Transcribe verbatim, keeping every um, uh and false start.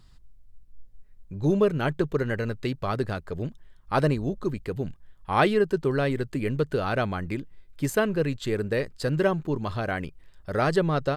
கூமர் நாட்டுப்புற நடனத்தை பாதுகாக்கவும் அதனை ஊக்குவிக்கவும் ஆயிரத்து தொள்ளாயிரத்து எண்பத்து ஆறாம் ஆண்டில் கிசான்கரைச் சேர்ந்த சந்த்ராம்பூர் மகாராணி ராஜமாதா